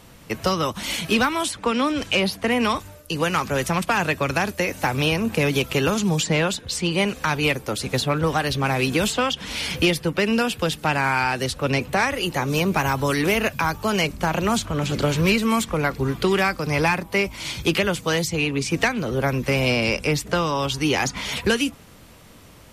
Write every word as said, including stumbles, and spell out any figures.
todo. Y vamos con un estreno. Y bueno, aprovechamos para recordarte también que, oye, que los museos siguen abiertos y que son lugares maravillosos y estupendos pues para desconectar y también para volver a conectarnos con nosotros mismos, con la cultura, con el arte, y que los puedes seguir visitando durante estos días. Lo dicho.